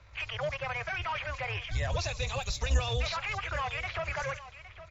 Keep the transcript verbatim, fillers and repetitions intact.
Stick it all together in a very nice roux that is. Yeah, what's that thing? I like the spring rolls. Yes, I'll tell you what you can do. Next time you go to a...